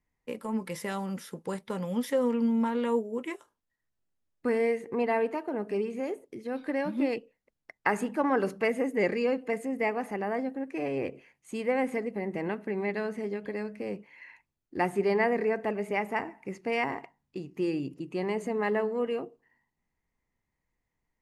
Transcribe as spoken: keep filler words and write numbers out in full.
eh, como que sea un supuesto anuncio de un mal augurio. Pues mira, ahorita con lo que dices, yo creo Ujú. que así como los peces de río y peces de agua salada, yo creo que sí debe ser diferente, ¿no? Primero, o sea, yo creo que la sirena de río tal vez sea esa, que es fea y, ti- y tiene ese mal augurio.